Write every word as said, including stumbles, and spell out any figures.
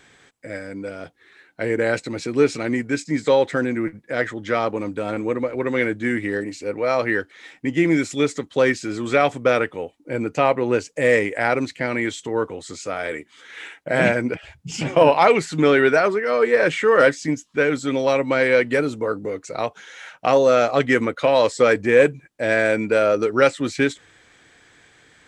And uh, I had asked him, I said, listen, I need, this needs to all turn into an actual job when I'm done. What am I, what am I going to do here? And he said, well, here. And he gave me this list of places. It was alphabetical. And the top of the list, A, Adams County Historical Society. And so I was familiar with that. I was like, oh yeah, sure. I've seen those in a lot of my uh, Gettysburg books. I'll, I'll, uh, I'll give him a call. So I did. And uh, the rest was history.